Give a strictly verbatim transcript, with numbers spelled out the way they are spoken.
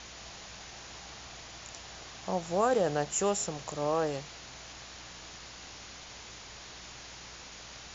авария на тесом крае